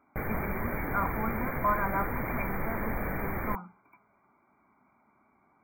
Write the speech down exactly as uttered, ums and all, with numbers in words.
It is older or allowed to enter the Central Zone.